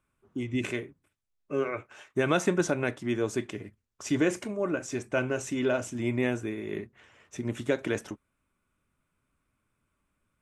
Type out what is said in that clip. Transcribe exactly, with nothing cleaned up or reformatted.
Y dije, "Ugh". Y además siempre salen aquí videos de que si ves como las, si están así las líneas de, significa que la estructura